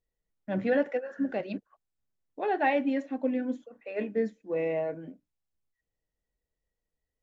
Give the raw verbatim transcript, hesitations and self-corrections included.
كان في ولد كده اسمه كريم. ولد عادي يصحى كل يوم الصبح يلبس و...